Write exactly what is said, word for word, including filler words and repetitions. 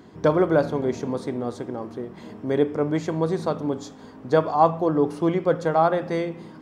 Double bless होंगे यीशु मसीह नासरी के नाम से। मेरे प्रभु यीशु मसीह सचमुच जब आपको लोग सूली पर चढ़ा रहे थे,